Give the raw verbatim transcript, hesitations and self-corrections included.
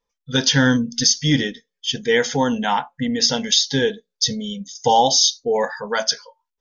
The term "disputed" should therefore not be misunderstood to mean false or heretical.